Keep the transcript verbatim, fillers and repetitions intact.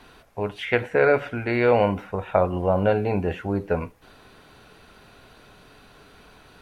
Ur ttkalet ara fell-i ad wen-d-feḍḥeɣ lbaḍna n Linda Cwiṭem.